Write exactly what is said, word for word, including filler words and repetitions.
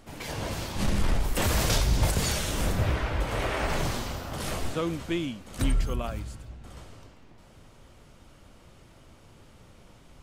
Zone B neutralized.